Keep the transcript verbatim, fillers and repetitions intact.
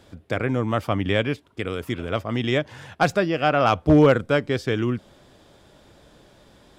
terrenos más familiares, quiero decir, de la familia, hasta llegar a la puerta, que es el último